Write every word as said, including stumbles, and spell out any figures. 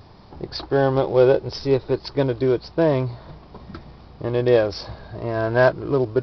experiment with it and see if it's going to do its thing. And it is. And that little bit